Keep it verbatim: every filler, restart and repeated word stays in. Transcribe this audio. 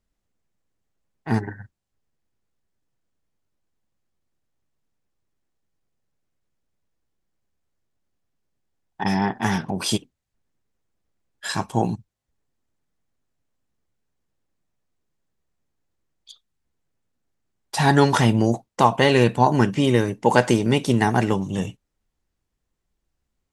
อ่าอ่าอ่าโอเคครับผมชานมไข่มุกตอบได้เลยเพราะเหมือนพี่เลยปกติไม่กินน้ำอัดลมเลย